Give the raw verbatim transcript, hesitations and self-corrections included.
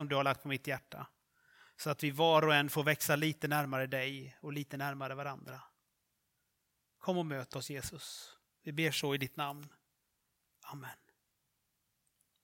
som du har lagt på mitt hjärta. Så att vi var och en får växa lite närmare dig och lite närmare varandra. Kom och möt oss, Jesus. Vi ber så i ditt namn. Amen.